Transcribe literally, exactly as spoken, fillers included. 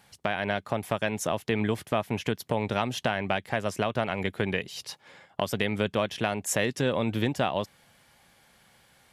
bei einer Konferenz auf dem Luftwaffenstützpunkt Ramstein bei Kaiserslautern angekündigt. Außerdem wird Deutschland Zelte und Winter aus